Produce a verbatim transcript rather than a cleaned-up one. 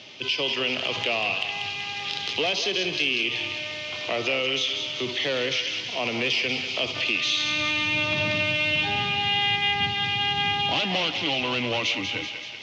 the children of God. Blessed indeed are those who perish on a mission of peace. I'm Mark Milner in Washington.